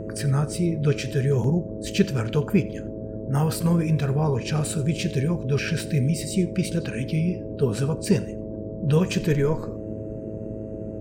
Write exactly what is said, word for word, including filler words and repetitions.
вакцинації до чотирьох груп з четвертого квітня на основі інтервалу часу від чотирьох до шести місяців після третьої дози вакцини. До чотирьох